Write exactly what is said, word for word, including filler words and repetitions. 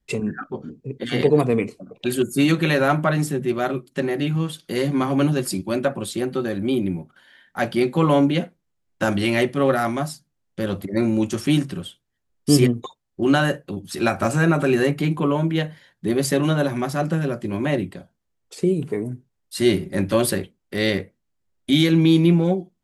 Chen- un poco más de mil. El subsidio que le dan para incentivar tener hijos es más o menos del cincuenta por ciento del mínimo. Aquí en Colombia también hay programas, pero tienen muchos filtros. Siendo Ujú. una de- la tasa de natalidad aquí en Colombia debe ser una de las más altas de Latinoamérica. Sí, qué bien. Sí, entonces, eh, y el mínimo